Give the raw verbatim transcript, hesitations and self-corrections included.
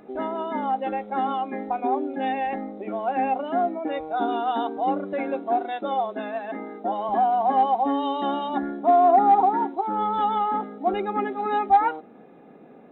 Delle campanone si erano le ca forte il corredone oh oh oh oh oh oh oh oh oh oh oh oh oh oh oh